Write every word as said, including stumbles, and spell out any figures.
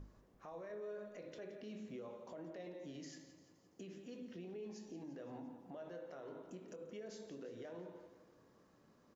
However attractive your content is, if it remains in the mother tongue, it appeals to the young